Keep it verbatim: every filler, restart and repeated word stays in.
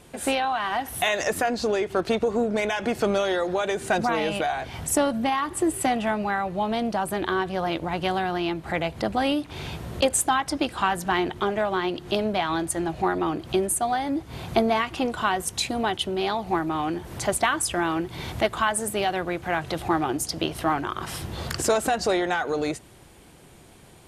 C O S. And essentially, for people who may not be familiar, what essentially right. is that? So that's a syndrome where a woman doesn't ovulate regularly and predictably. It's thought to be caused by an underlying imbalance in the hormone insulin, and that can cause too much male hormone, testosterone, that causes the other reproductive hormones to be thrown off. So essentially, you're not released